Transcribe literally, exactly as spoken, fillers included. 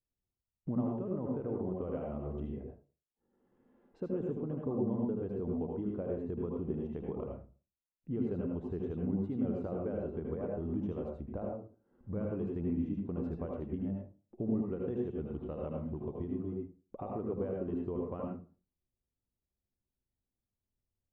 Un autor ne oferă următoarea analogie. Să presupunem că un om dă peste un copil care este bătut de niște golani. El se năpustește în mulțime, îl salvează pe băiat, îl duce la spital, băiatul este îngrijit până se face bine, omul plătește pentru tratamentul copilului, află că băiatul este orfan